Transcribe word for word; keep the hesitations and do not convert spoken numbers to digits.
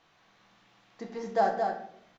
Ты пизда, да.